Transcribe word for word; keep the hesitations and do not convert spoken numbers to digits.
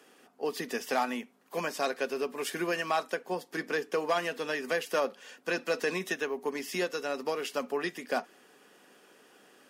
Od tej strany комесарката за проширување Марта Кос при представувањето на извештајот пред пратениците во комисијата за надборешна политика